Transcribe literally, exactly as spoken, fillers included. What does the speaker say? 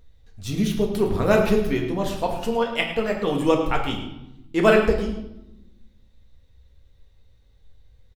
জিনিসপত্র ভাঙার ক্ষেত্রে তোমার সবসময় একটা না একটা অজুহাত থাকেই। এবার একটা কি?